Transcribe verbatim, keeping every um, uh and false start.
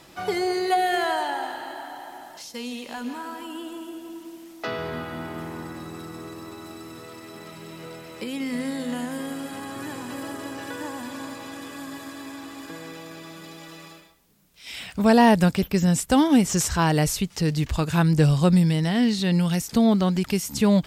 لا شيء معي إلا Voilà, dans quelques instants, et ce sera la suite du programme de Remue Ménage, nous restons dans des questions